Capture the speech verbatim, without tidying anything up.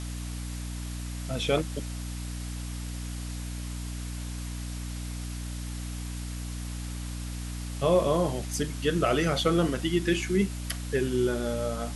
عشان اه اه هتسيب الجلد عليها عشان لما تيجي تشوي ال